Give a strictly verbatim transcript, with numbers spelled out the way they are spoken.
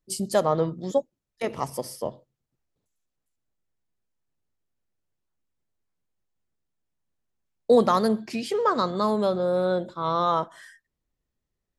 진짜 나는 무섭게 봤었어. 어, 나는 귀신만 안 나오면은 다